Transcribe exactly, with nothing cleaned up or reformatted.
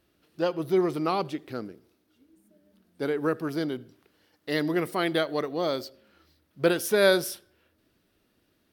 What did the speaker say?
that was there was an object coming that it represented. And we're going to find out what it was. But it says,